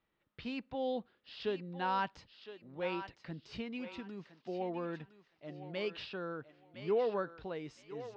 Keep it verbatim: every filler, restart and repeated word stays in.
People should People not should wait. Not Continue wait. to move Continue forward to move and forward make sure and make your sure workplace your is